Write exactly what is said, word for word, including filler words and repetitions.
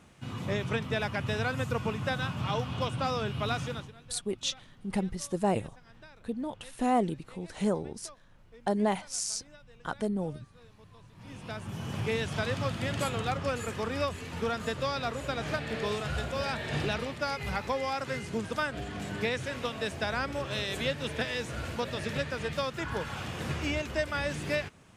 eh, frente a la Catedral Metropolitana, a un costado del Palacio Nacional. Which encompass the Vale could not fairly be called hills unless at their northern. Que estaremos viendo a lo largo del recorrido durante toda la ruta del Atlántico, durante toda la ruta Jacobo Arbenz Guzmán, que es en donde estarán eh, viendo ustedes motocicletas de todo tipo. Y el tema es que